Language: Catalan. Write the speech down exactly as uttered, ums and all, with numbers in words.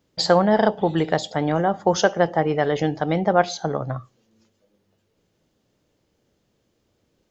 A la Segona República Espanyola fou secretari de l'Ajuntament de Barcelona.